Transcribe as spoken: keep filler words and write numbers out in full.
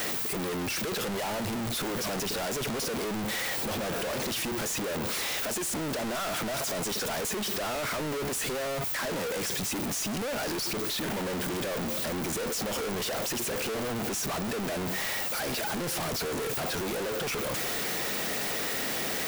in den späteren Jahren hin zu zwanzig dreißig muss dann eben nochmal deutlich viel passieren. Was ist denn danach, nach zwanzig dreißig? Da haben wir bisher keine expliziten Ziele. Also es gibt im Moment weder ein Gesetz noch irgendwelche Absichtserklärungen, bis wann denn dann eigentlich alle Fahrzeuge batterieelektrisch oder